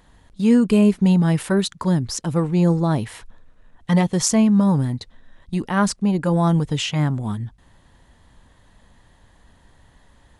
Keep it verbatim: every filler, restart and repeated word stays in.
You gave me my first glimpse of a real life, and at the same moment, you asked me to go on with a sham one.